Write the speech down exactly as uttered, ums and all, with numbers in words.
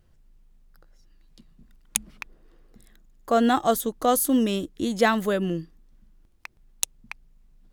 Kɔnɔ́ ɔsukɔ́ súme íjǎmvwɛmu.